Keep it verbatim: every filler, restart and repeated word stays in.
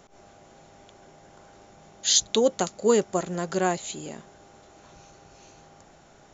что такое порнография